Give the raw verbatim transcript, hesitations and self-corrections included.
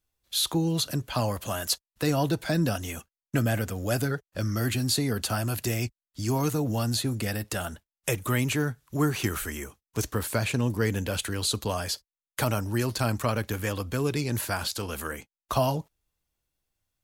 Schools and power plants, they all depend on you. No matter the weather, emergency, or time of day, you're the ones who get it done. At Grainger, we're here for you with professional-grade industrial supplies. Count on real-time product availability and fast delivery. Call